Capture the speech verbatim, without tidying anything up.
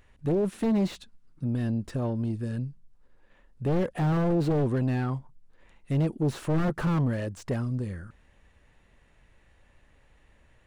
"They're finished," the men tell me then. "Their hour's over now, and it was for our comrades down there."